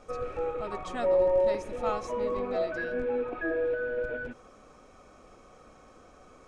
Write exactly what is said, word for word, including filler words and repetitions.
while the treble plays the fast-moving melody.